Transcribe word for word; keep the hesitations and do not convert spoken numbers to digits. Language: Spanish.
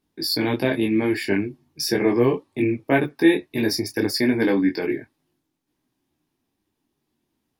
Sonata in Motion se rodó en parte en las instalaciones del auditorio.